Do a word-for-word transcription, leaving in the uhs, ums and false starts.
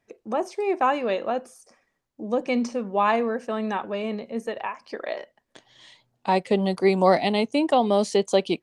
let's reevaluate. Let's look into why we're feeling that way and is it accurate? I couldn't agree more. And I think almost it's like it